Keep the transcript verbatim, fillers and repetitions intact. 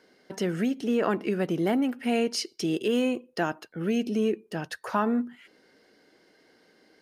Readly und über die Landingpage de punkt readly punkt com